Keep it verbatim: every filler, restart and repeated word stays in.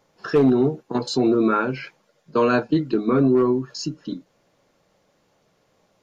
prénom en son hommage, dans la ville de Monroe City.